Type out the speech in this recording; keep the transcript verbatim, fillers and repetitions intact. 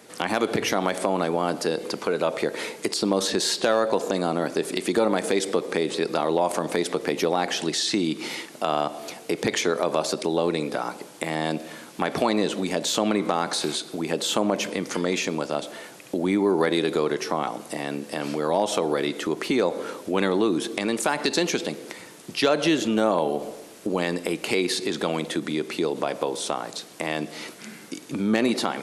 I have a picture on my phone. I wanted to, to put it up here. It's the most hysterical thing on earth. If, if you go to my Facebook page, our law firm Facebook page, you'll actually see uh, a picture of us at the loading dock. And my point is, we had so many boxes, we had so much information with us, we were ready to go to trial. And, and we're also ready to appeal, win or lose. And in fact, it's interesting. Judges know when a case is going to be appealed by both sides. And many times,